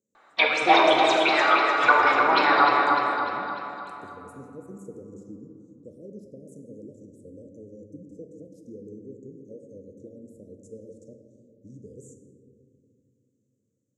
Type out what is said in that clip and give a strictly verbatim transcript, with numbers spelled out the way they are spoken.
Intro-Quatsch-Dialoge und auch eure kleinen Fights erreicht habt. Liebe es.